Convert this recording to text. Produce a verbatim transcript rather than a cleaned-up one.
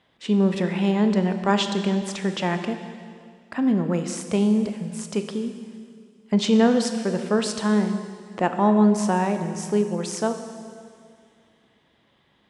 She moved her hand and it brushed against her jacket, coming away stained and sticky, and she noticed for the first time that all one side and sleeve were soaked.